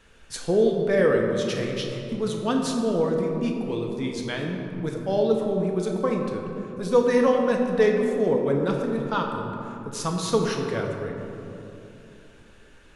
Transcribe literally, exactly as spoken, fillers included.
His whole bearing was changed. He was once more the equal of these men, with all of whom he was acquainted, as though they had all met the day before, when nothing had happened at some social gathering.